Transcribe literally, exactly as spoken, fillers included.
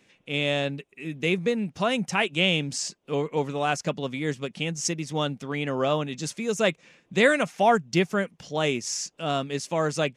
And they've been playing tight games over the last couple of years, but Kansas City's won three in a row, and it just feels like they're in a far different place um, as far as like